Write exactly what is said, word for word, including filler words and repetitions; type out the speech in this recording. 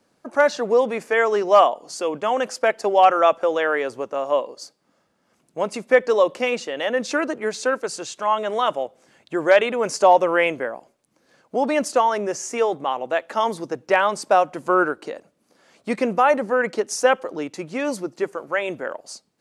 Pressure will be fairly low, so don't expect to water uphill areas with a hose. Once you've picked a location and ensure that your surface is strong and level, you're ready to install the rain barrel. We'll be installing the sealed model that comes with a downspout diverter kit. You can buy diverter kits separately to use with different rain barrels.